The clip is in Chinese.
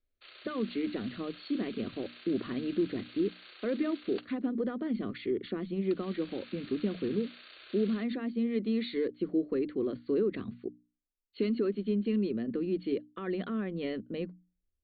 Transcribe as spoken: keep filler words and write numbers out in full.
道指涨超七百点后，午盘一度转跌，而标普开盘不到半小时刷新日高之后便逐渐回落，午盘刷新日低时几乎回吐了所有涨幅。全球基金经理们都预计二零二二年美股